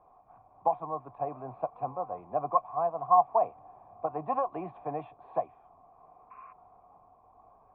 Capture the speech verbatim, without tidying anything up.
Bottom of the table in September, they never got higher than halfway, but they did at least finish safe.